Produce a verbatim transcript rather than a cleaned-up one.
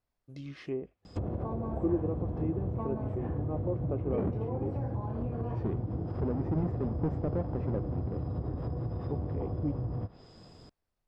dice, quello della porta di destra dice una porta ce l'ha vicino. Sì, quella di sinistra in questa porta ce l'ha vicino. Ok, quindi